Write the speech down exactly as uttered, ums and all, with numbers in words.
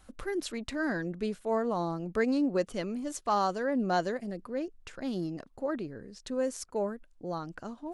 The prince returned before long, bringing with him his father and mother and a great train of courtiers to escort Lanka home.